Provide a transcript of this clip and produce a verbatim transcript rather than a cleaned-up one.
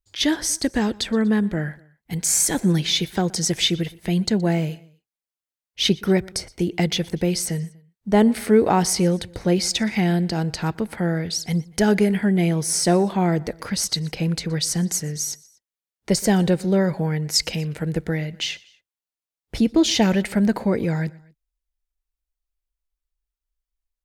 just about to remember, and suddenly she felt as if she would faint away. She gripped the edge of the basin. Then Fru Åshild placed her hand on top of hers and dug in her nails so hard that Kristin came to her senses. The sound of lure horns came from the bridge. People shouted from the courtyard.